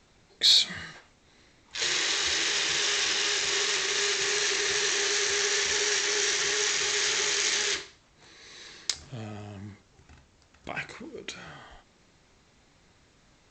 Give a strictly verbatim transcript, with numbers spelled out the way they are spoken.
Um, backward.